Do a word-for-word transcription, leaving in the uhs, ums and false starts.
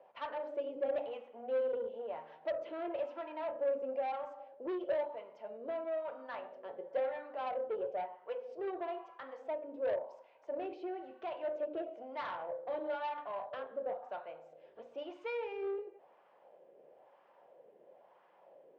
Panto season is nearly here, but time is running out, boys and girls. We open tomorrow night at the Durham Garden Theatre with Snow White and the Seven Dwarfs. So make sure you get your tickets now, online or at the box office. I'll see you soon!